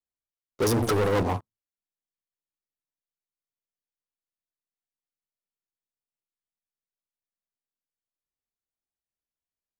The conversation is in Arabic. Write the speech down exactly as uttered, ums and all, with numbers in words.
لازم تجربها.